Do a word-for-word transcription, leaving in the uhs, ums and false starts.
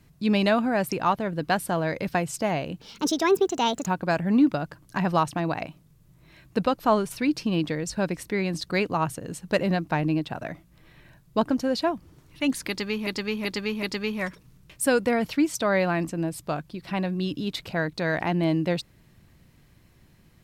You may know her as the author of the bestseller, If I Stay. And she joins me today to talk about her new book, I Have Lost My Way. The book follows three teenagers who have experienced great losses, but end up finding each other. Welcome to the show. Thanks. Good to be here, Good to be here, Good to be here, Good to be here. So there are three storylines in this book. You kind of meet each character, and then there's